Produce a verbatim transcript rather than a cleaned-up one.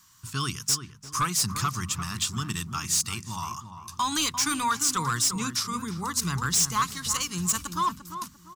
Affiliates. Price and coverage match limited by state law. Only at True North stores, new True Rewards members stack your savings at the pump.